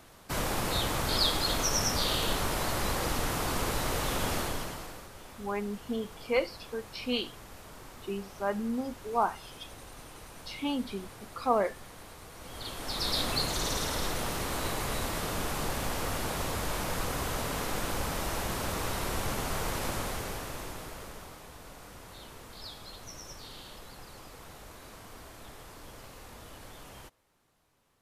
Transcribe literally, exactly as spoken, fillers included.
When he kissed her cheek, she suddenly blushed, changing her color.